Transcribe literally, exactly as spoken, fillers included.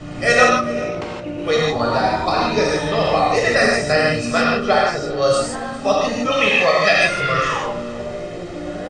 And um, wait for that. But you guys didn't know about it. In the nineteen nineties, Michael Jackson was fucking filming for a Pepsi commercial.